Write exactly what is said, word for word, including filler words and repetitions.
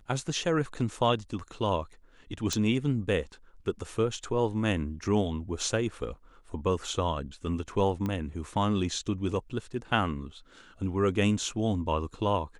As the sheriff confided to the clerk, it was an even bet that the first twelve men drawn were safer for both sides than the twelve men who finally stood with uplifted hands and were again sworn by the clerk.